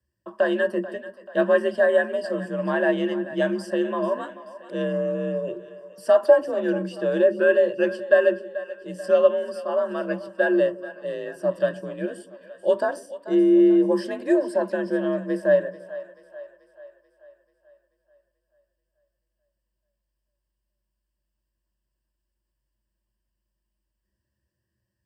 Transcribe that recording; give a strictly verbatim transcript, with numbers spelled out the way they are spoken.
Hatta inat etti. Yapay zekayı yenmeye çalışıyorum. Hala yeni, yenmiş sayılmam ama ee, satranç oynuyorum işte öyle. Böyle rakiplerle e, sıralamamız falan var. Rakiplerle e, satranç oynuyoruz. O tarz. E, hoşuna gidiyor mu satranç oynamak vesaire?